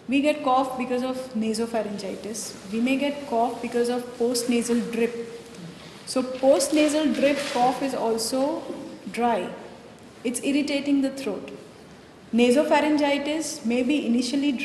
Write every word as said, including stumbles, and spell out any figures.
We get cough because of nasopharyngitis. We may get cough because of postnasal drip. So postnasal drip cough is also dry. It's irritating the throat. Nasopharyngitis may be initially dry.